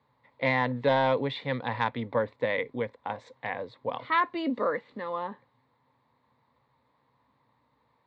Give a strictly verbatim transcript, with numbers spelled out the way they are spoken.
And uh, wish him a happy birthday with us as well. Happy birth, Noah.